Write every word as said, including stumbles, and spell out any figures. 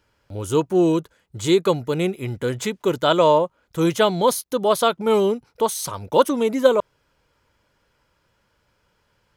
म्हजो पूत जे कंपनींत इंटर्नशीप करतालो थंयच्या मस्त बॉसाक मेळून तो सामकोच उमेदी जालो.